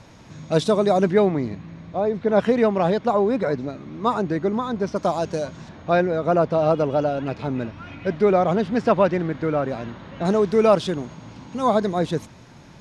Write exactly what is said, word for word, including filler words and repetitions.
اشتغل يعني بيوميه، هاي يمكن اخير يوم راح يطلع ويقعد ما عنده، يقول ما عنده استطاعت هاي الغلاء هذا الغلاء ان نتحمله. الدولار احنا ايش مستفادين من الدولار يعني؟ احنا والدولار شنو؟ احنا واحد معيشه